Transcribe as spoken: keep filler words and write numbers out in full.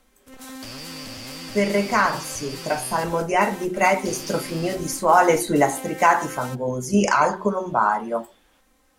Per recarsi, tra salmodiar di preti e strofinio di suole sui lastricati fangosi, al colombario.